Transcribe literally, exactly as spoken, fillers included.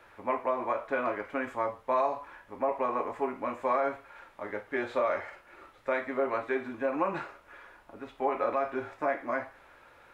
If I multiply that by ten, I get twenty-five bar. If I multiply that by forty point five, I get P S I. So thank you very much, ladies and gentlemen. At this point, I'd like to thank my